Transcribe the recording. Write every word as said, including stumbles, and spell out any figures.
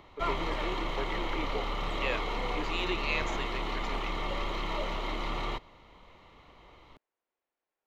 Okay, he was eating for two people. Yeah, he was eating and sleeping for two people.